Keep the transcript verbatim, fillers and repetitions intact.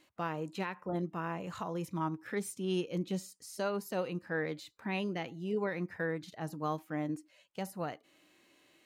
by Jacqueline, by Holly's mom, Christy, and just so, so encouraged, praying that you were encouraged as well, friends. Guess what?